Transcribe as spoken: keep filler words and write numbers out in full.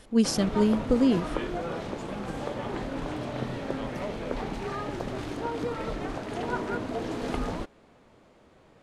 We simply believe.